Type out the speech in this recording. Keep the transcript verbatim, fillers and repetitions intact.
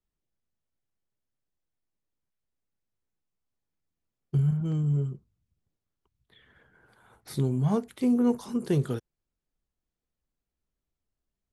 うーん。そのマーケティングの観点から